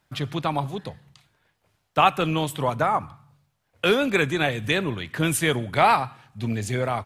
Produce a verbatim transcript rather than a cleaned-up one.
început am avut-o. Tatăl nostru Adam, în grădina Edenului, când se ruga, Dumnezeu era